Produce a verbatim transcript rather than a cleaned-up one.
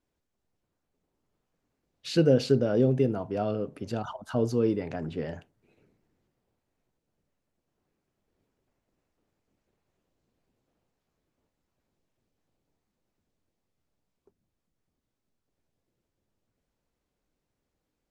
是的，是的，用电脑比较比较好操作一点，感觉。